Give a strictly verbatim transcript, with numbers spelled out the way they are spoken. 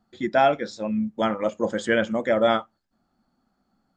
digital, que son, bueno, las profesiones, ¿no? Que ahora